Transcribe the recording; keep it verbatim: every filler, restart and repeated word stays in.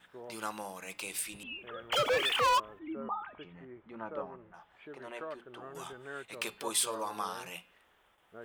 di un amore che è finito, di una donna che non è più tua e che puoi solo amare